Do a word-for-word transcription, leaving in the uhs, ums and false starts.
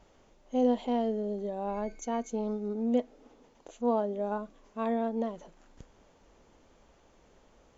黑的黑者加紧 for 者 arnet